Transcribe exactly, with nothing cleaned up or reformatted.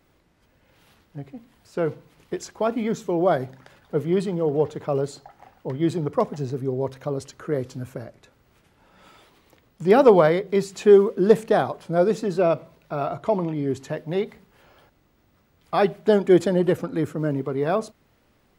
Okay, so it's quite a useful way of using your watercolours or using the properties of your watercolours to create an effect. The other way is to lift out. Now this is a, a commonly used technique. I don't do it any differently from anybody else.